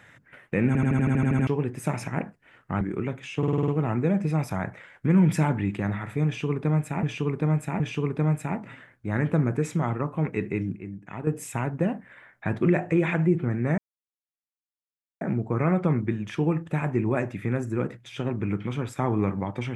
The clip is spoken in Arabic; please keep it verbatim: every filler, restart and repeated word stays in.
لان شغل تسع ساعات. عم بيقول لك الشغل عندنا تسع ساعات، منهم ساعه بريك، يعني حرفيا الشغل ثمان ساعات، الشغل ثمان ساعات، الشغل ثمان ساعات. يعني انت لما تسمع الرقم ال ال ال- عدد الساعات ده، هتقول لا اي حد يتمناه، مقارنه بالشغل بتاع دلوقتي. في ناس دلوقتي بتشتغل بال اتناشر ساعه ولا اربعتاشر